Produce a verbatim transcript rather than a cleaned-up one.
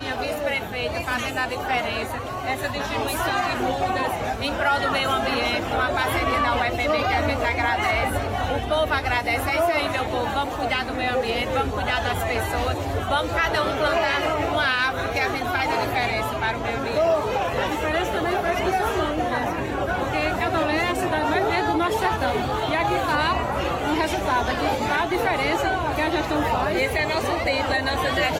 Minha vice-prefeita fazendo a diferença, essa distribuição de mudas em prol do meio ambiente, com a parceria da U F M B que a gente agradece, o povo agradece. É isso aí, meu povo, vamos cuidar do meio ambiente, vamos cuidar das pessoas, vamos cada um plantar uma árvore que a gente faz a diferença para o meio ambiente. A diferença também faz com o seu nome, porque Cadolé é a cidade mais verde do nosso sertão, e aqui está o resultado, aqui está a diferença que a gestão faz. Esse é nosso tempo, é nossa gestão.